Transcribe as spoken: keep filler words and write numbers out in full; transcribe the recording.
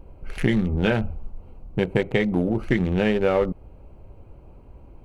Sygne. Vi fikk ei god sygne i dag.